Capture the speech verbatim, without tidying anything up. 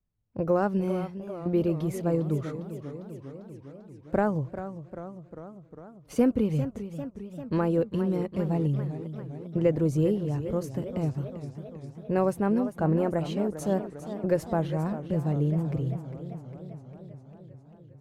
Главное, береги свою душу. Пролог. Всем привет. Мое имя Эвалина. Для друзей я просто Эва. Но в основном ко мне обращаются госпожа Эвалина Грин.